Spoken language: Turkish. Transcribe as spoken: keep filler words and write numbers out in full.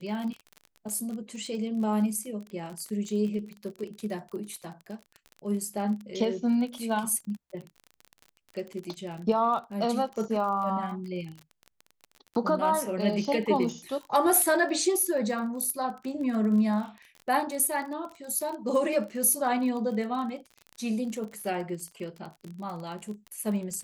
Yani aslında bu tür şeylerin bahanesi yok ya. Süreceği happy top'u iki dakika, üç dakika. O yüzden e, Kesinlikle. kesinlikle dikkat edeceğim. Ya Ha, cilt evet bakımı ya. önemli yani. Bu Bundan kadar sonra e, şey dikkat edin. konuştuk. Ama sana bir şey söyleyeceğim Vuslat, bilmiyorum ya. Bence sen ne yapıyorsan doğru yapıyorsun. Aynı yolda devam et. Cildin çok güzel gözüküyor tatlım. Vallahi çok samimi